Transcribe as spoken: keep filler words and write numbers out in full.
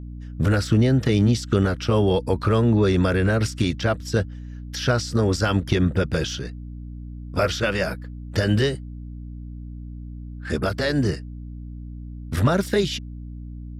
W nasuniętej nisko na czoło okrągłej marynarskiej czapce trzasnął zamkiem pepeszy. Warszawiak, tędy? Chyba tędy. W martwej si...